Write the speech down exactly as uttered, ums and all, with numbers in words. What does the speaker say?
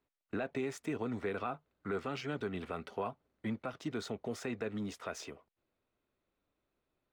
L'A T S T renouvellera, le vingt juin deux mille vingt-trois, une partie de son conseil d'administration.